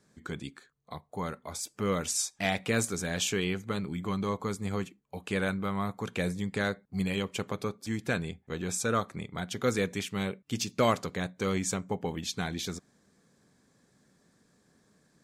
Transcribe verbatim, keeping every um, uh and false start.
működik, akkor a Spurs elkezd az első évben úgy gondolkozni, hogy oké, okay, rendben van, akkor kezdjünk el minél jobb csapatot gyűjteni, vagy összerakni. Már csak azért is, mert kicsit tartok ettől, hiszen Popovicsnál is az